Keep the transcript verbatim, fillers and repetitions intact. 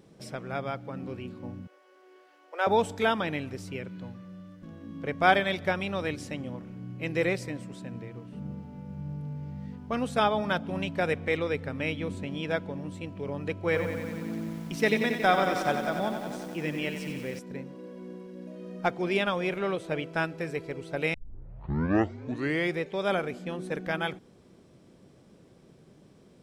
hablaba cuando dijo: una voz clama en el desierto, preparen el camino del Señor, enderecen sus senderos. Juan usaba una túnica de pelo de camello ceñida con un cinturón de cuero y se alimentaba de saltamontes y de miel silvestre. Acudían a oírlo los habitantes de Jerusalén, Judea y de toda la región cercana al